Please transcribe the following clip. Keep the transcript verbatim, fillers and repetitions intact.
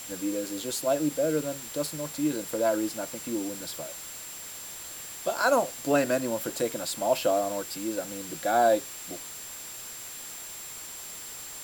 Benavidez is just slightly better than Dustin Ortiz, and for that reason, I think he will win this fight. But I don't blame anyone for taking a small shot on Ortiz. I mean, the guy